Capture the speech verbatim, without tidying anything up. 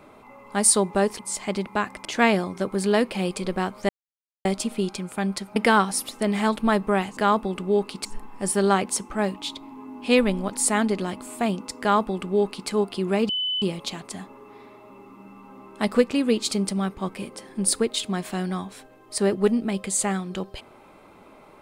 I saw both headed back the trail that was located about thirty feet in front of me. I gasped, then held my breath, garbled walkie-talkie as the lights approached, hearing what sounded like faint, garbled walkie-talkie radio chatter. I quickly reached into my pocket and switched my phone off so it wouldn't make a sound or ping.